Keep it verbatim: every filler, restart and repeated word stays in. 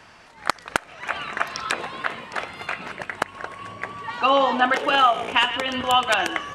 Goal number twelve, Catherine Blogrund.